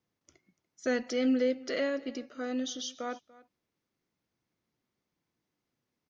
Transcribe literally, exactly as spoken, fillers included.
Seitdem lebte er wie die polnische Sportart